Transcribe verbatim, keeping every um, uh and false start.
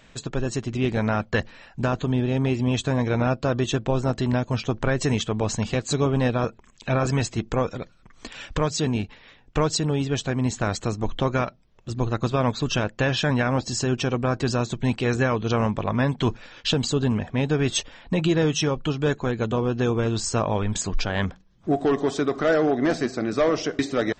dvjesto pedeset dvije granate. Datum i vrijeme izmještanja granata bit će poznati nakon što predsjedništvo Bosne i Hercegovine ra- razmjesti pro- procjeni, procjenu izvještaj ministarstva. Zbog toga, zbog takozvanog slučaja Tešanj, javnosti se jučer obratio zastupnik es de a u državnom parlamentu Šemsudin Mehmedović, negirajući optužbe koje ga dovede u vezu sa ovim slučajem. Ukoliko se do kraja ovog mjeseca ne završe istrage